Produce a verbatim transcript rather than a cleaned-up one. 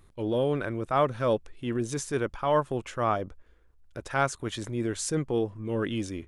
Alone and without help, he resisted a powerful tribe, a task which is neither simple nor easy.